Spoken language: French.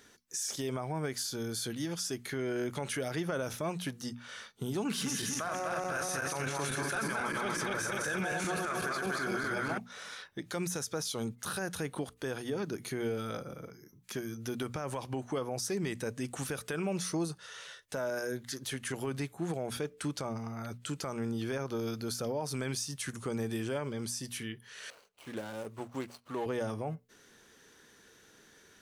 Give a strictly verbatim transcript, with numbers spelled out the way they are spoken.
Ce qui est marrant avec ce, ce livre, c'est que quand tu arrives à la fin, tu te dis, dis donc, c'est pas, pas, pas cette ambiance tout ça, mais en même temps, c'est pas tellement, j'ai l'impression que vraiment, comme ça se passe sur une très très courte période, que, que de, de pas avoir beaucoup avancé, mais t'as découvert tellement de choses, t'as, tu, tu redécouvres en fait tout un, tout un univers de, de Star Wars, même si tu le connais déjà, même si tu, tu l'as beaucoup exploré avant.